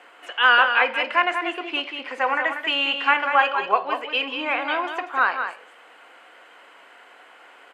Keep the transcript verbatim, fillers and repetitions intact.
Uh, I did kind of sneak a peek because I wanted to see kind of like what was in here, and I was surprised.